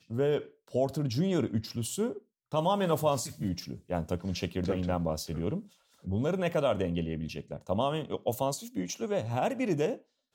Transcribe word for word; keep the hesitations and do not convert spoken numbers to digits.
ve Porter Junior üçlüsü tamamen ofansif bir üçlü. Yani takımın çekirdeğinden bahsediyorum. Bunları ne kadar dengeleyebilecekler? Tamamen ofansif bir üçlü ve her biri de